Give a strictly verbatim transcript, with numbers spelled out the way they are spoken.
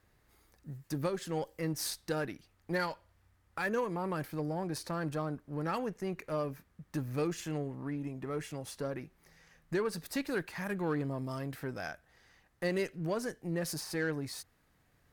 devotional and study. Now, I know in my mind for the longest time, John, when I would think of devotional reading, devotional study, there was a particular category in my mind for that. And it wasn't necessarily